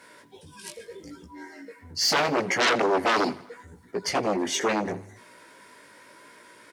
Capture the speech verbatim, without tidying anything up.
Simon tried to evade, but Timmy restrained him.